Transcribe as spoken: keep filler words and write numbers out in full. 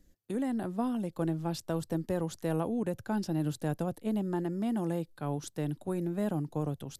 Ylen vaalikonevastausten perusteella uudet kansanedustajat ovat enemmän menoleikkausten kuin veronkorotusten